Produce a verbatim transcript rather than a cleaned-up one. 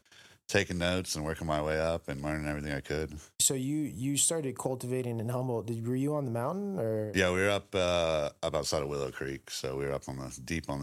taking notes and working my way up and learning everything I could. So you, you started cultivating in Humboldt. Did, were you on the mountain or? Yeah, we were up uh, up outside of Willow Creek. So we were up on the deep on